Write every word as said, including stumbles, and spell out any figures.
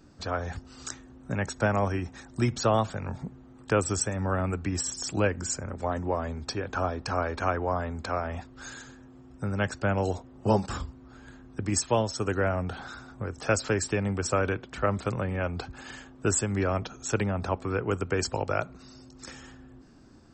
The next panel, he leaps off and does the same around the beast's legs, and wind, wind, tie, tie, tie, wind, tie. Then the next panel, whump. The beast falls to the ground, with Testface standing beside it triumphantly, and the symbiont sitting on top of it with the baseball bat.